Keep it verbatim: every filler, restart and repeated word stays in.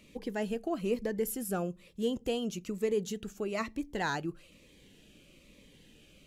o que vai recorrer da decisão e entende que o veredito foi arbitrário.